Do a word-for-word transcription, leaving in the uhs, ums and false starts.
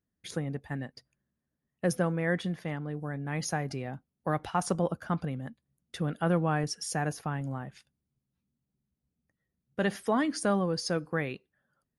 financially independent, as though marriage and family were a nice idea or a possible accompaniment to an otherwise satisfying life. But if flying solo is so great,